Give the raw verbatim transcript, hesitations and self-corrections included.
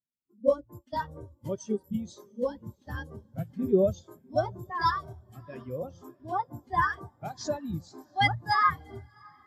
Вот так. Ночью спишь. Вот так. Как берешь. Вот так. Отдаешь. Вот так. Как шалишь. Вот так.